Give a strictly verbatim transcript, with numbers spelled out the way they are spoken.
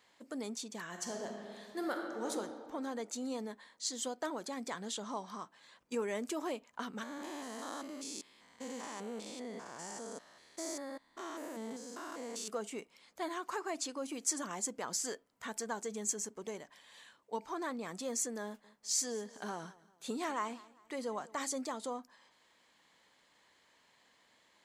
不能骑脚踏车的。那么我所碰到的经验呢，是说当我这样讲的时候哈，有人就会啊马骑过去，但他快快骑过去，至少还是表示他知道这件事是不对的。我碰到两件事呢，是呃停下来对着我大声叫说